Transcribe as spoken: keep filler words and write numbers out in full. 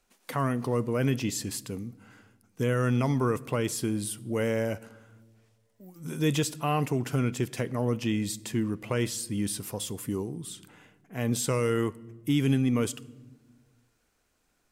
current global energy system, there are a number of places where there just aren't alternative technologies to replace the use of fossil fuels. And so even in the most